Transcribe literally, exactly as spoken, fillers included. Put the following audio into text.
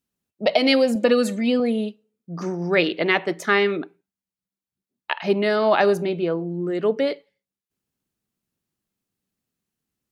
and it was, but it was really great. And at the time, I know I was maybe a little bit